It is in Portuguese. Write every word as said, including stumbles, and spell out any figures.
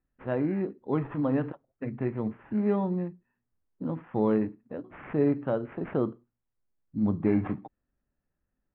E aí, hoje de manhã eu tentei ver um filme, e não foi. Eu não sei, cara, não sei se eu mudei de